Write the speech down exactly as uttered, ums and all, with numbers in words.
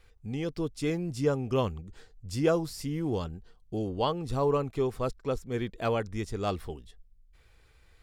নিহত chain Xiangrong, Xiao শিইউয়ান ও Wang ঝাওরানকেও first class merit award দিয়েছে লালফৌজ